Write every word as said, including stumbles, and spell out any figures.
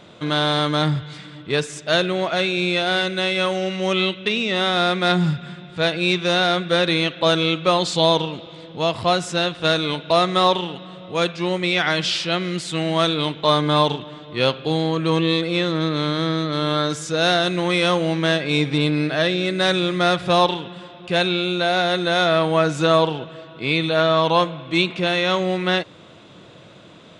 أمامه يسأل أيان يوم القيامة فإذا برق البصر وخسف القمر وجمع الشمس والقمر يقول الإنسان يومئذ أين المفر كلا لا وزر إلى ربك يومئذ